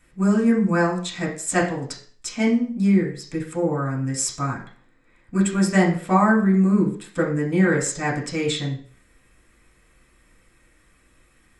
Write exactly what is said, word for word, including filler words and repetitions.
William Welch had settled ten years before on this spot, which was then far removed from the nearest habitation.